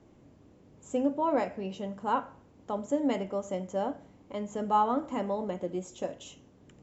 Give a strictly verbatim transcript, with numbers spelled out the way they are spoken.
Singapore Recreation Club Thomson Medical Centre and Sembawang Tamil Methodist Church